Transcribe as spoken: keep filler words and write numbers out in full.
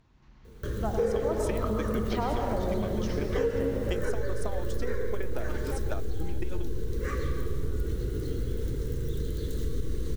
Centro tecnologico de juventude em saudação aos centros quarenta anos da cidade do Mindelo.